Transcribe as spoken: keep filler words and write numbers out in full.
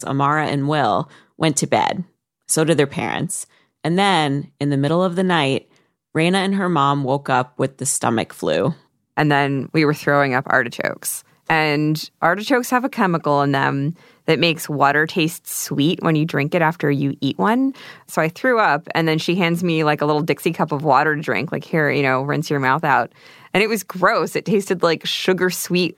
Amara and Will, went to bed. So did their parents. And then, in the middle of the night, Raina and her mom woke up with the stomach flu. And then we were throwing up artichokes. And artichokes have a chemical in them that makes water taste sweet when you drink it after you eat one. So I threw up, and then she hands me like a little Dixie cup of water to drink, like, here, you know, rinse your mouth out. And it was gross. It tasted like sugar sweet